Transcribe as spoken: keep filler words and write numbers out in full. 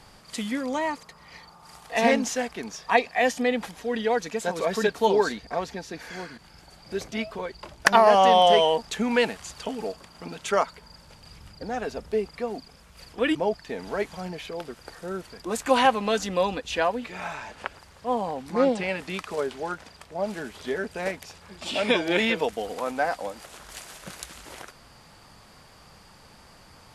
to your left. Ten seconds. I estimated for forty yards. I guess That's I was pretty I said close. forty. I was going to say forty. This decoy, I mean, oh. that didn't take two minutes total from the truck. And that is a big goat. What do you... Smoked him right behind the shoulder. Perfect. Let's go have a Muzzy moment, shall we? God. Oh, man. Montana decoys worked wonders, Jared. Thanks. Unbelievable on that one.